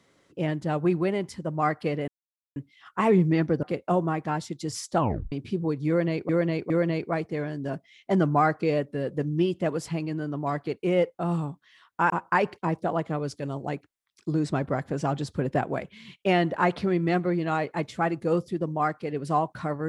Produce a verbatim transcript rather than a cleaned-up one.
And uh, we went into the market, and I remember the, oh my gosh, it just stunk. I mean, people would urinate, urinate, urinate right there in the in the market. The the meat that was hanging in the market, it oh, I I, I felt like I was gonna like lose my breakfast. I'll just put it that way. And I can remember, you know, I I tried to go through the market. It was all covered